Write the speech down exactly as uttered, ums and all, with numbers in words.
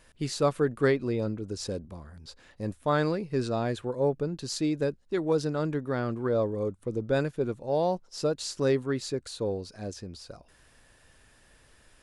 He suffered greatly under the said barns, and finally his eyes were opened to see that there was an underground railroad for the benefit of all such slavery-sick souls as himself.